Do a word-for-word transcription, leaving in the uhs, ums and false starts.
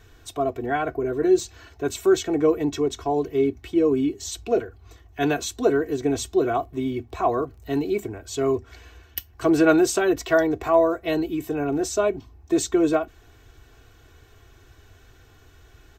spot up in your attic, whatever it is, that's first going to go into what's called a P O E splitter. And that splitter is going to split out the power and the Ethernet. So comes in on this side, it's carrying the power and the Ethernet on this side. This goes out